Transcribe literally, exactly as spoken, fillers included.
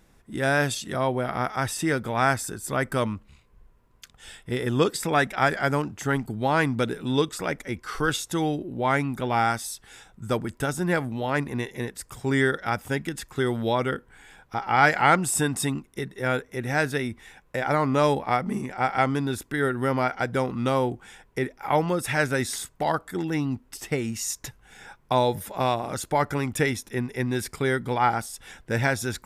Yes, Yahweh. I, I see a glass. It's like, um, it, it looks like, I, I don't drink wine, but it looks like a crystal wine glass, though it doesn't have wine in it, and it's clear. I think it's clear water. I, I'm sensing it. Uh, it has a, I don't know. I mean, I, I'm in the spirit realm. I, I don't know. It almost has a sparkling taste of uh, sparkling taste in, in this clear glass that has this